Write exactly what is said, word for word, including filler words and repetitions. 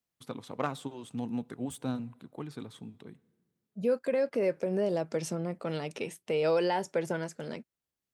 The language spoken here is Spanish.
gustan los abrazos? ¿No, no te gustan? ¿Qué, cuál es el asunto ahí? Yo creo que depende de la persona con la que esté o las personas con la